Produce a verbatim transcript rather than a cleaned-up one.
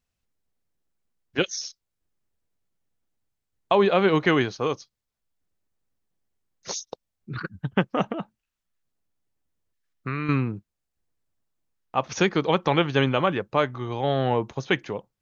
Yes. Ah oui, ah oui, ok, oui, ça date. Hmm. Après, c'est vrai que, en fait, t'enlèves Lamine Lamal, il n'y a pas grand euh, prospect, tu vois.